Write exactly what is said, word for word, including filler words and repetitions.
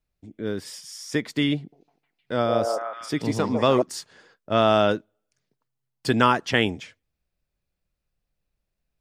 uh, sixty, uh, sixty something mm-hmm. votes uh, to not change.